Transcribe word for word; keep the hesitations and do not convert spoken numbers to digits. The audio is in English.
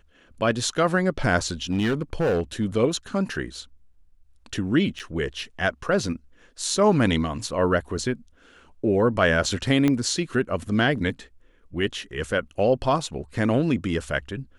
by discovering a passage near the pole to those countries, to reach which, at present, so many months are requisite, or by ascertaining the secret of the magnet, which, if at all possible, can only be effected